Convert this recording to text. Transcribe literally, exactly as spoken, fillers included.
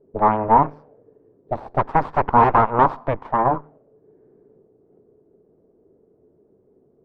doing this. Just statistically, that must be true.